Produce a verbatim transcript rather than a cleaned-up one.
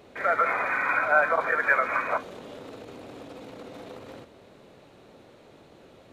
Seven, uh, got the